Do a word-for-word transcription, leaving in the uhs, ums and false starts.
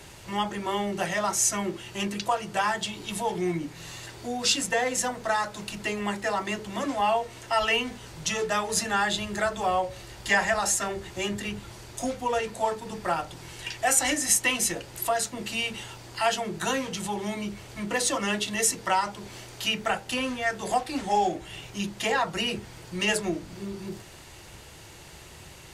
não abre mão da relação entre qualidade e volume. O X dez é um prato que tem um martelamento manual, além de, da usinagem gradual, que é a relação entre cúpula e corpo do prato. Essa resistência faz com que haja um ganho de volume impressionante nesse prato, que para quem é do rock and roll e quer abrir mesmo